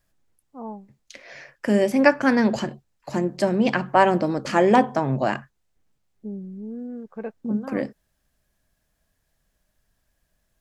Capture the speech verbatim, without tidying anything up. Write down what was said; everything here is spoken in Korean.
어, 그 생각하는 관, 관점이 아빠랑 너무 달랐던 거야. 음, 음, 그랬구나. 그래,